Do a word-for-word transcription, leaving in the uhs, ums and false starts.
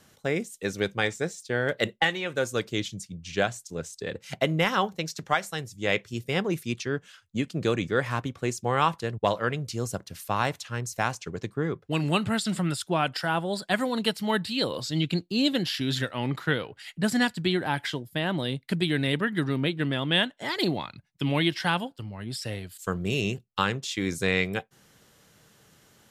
place is with my sister in any of those locations he just listed. And now, thanks to Priceline's V I P family feature, you can go to your happy place more often while earning deals up to five times faster with a group. When one person from the squad travels, everyone gets more deals, and you can even choose your own crew. It doesn't have to be your actual family. It could be your neighbor, your roommate, your mailman, anyone. The more you travel, the more you save. For me, I'm choosing